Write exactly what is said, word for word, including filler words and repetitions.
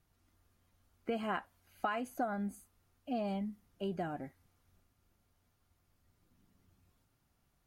They had five sons and a daughter.